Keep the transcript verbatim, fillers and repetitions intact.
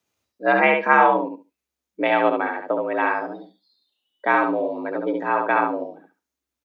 แล้วให้ข้าวแมวกับหมาตรงเวลาเก้าโมงมันต้องกินข้าวเก้าโมง